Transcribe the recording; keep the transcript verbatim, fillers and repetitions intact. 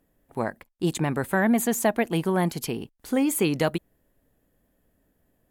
Work. Each member firm is a separate legal entity. Please see W.